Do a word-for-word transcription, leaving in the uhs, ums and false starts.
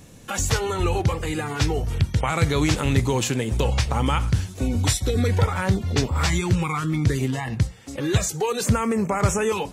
Kas lang ng loob ang kailangan mo para gawin ang negosyo na ito. Tama? Kung gusto may paraan, kung ayaw maraming dahilan. And last bonus namin para sa'yo.